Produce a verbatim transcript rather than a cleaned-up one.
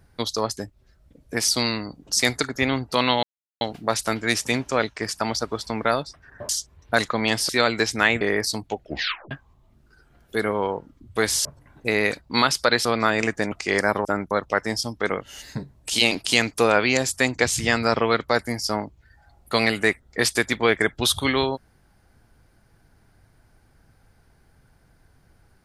Me gustó bastante. Es un, siento que tiene un tono bastante distinto al que estamos acostumbrados. Al comienzo, al de Snyder es un poco, pero pues eh, más para eso nadie le tenía que era Robert Pattinson, pero quien, quien todavía esté encasillando a Robert Pattinson con el de este tipo de Crepúsculo,